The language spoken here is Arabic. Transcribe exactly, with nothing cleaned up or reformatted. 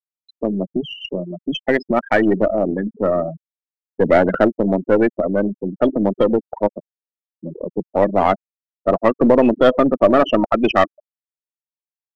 طب ما فيش ما فيش حاجة اسمها حي بقى اللي انت تبقى دخلت المنطقة دي في امان، انت دخلت المنطقة دي في خطر، ما تبقاش الحوار ده عادي. انت لو خرجت بره المنطقة فانت في امان عشان ما حدش عارف.